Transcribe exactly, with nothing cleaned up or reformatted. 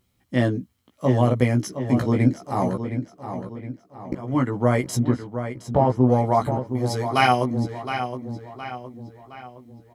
and a and lot of bands, lot including, of bands our, including our, including our. I wanted to write some just balls to the wall rock and roll music, loud, loud, loud, loud, loud.